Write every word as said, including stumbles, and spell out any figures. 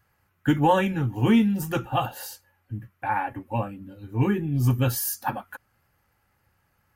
Good wine ruins the purse, and bad wine ruins the stomach.